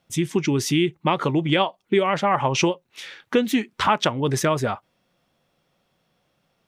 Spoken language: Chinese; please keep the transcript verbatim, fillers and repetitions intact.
及副主席马可·卢比奥六月二十二号说，根据他掌握的消息啊，